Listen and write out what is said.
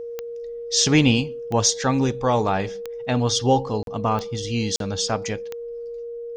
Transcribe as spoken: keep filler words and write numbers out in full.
Sweeney was strongly pro-life and was vocal about his views on the subject.